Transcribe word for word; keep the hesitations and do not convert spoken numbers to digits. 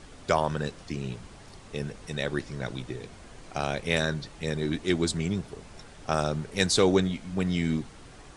dominant theme in in everything that we did, uh, and and it, it was meaningful. Um, and so when you when you